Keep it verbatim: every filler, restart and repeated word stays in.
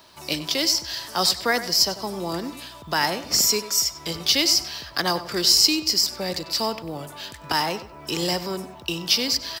inches. I'll spread the second one by six inches, and I'll proceed to spread the third one by eleven inches.